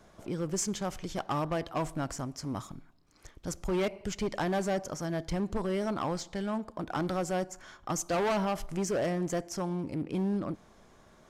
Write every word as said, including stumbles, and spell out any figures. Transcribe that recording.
auf ihre wissenschaftliche Arbeit aufmerksam zu machen. Das Projekt besteht einerseits aus einer temporären Ausstellung und andererseits aus dauerhaft visuellen Setzungen im Innen- und